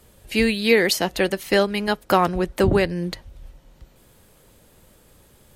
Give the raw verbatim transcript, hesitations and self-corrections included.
few years after the filming of Gone with the Wind.